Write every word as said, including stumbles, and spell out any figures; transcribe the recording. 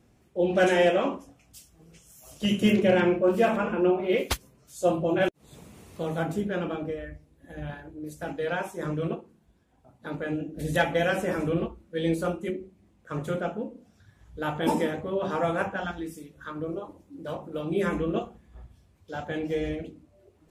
umpana lo kikin kerang ponja pan anong e sompone kolkanti pen bangke Mister Deras yang dulu yang pen Rijak Deras yang dulu Williamson tip hamco tapu lapen ke aku harogat talak lisi hang dulu longi hang dulu lapen ke